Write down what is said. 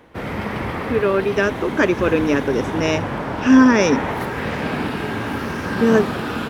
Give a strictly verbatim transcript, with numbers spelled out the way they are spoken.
フロリダとカリフォルニアとですね。はい。いや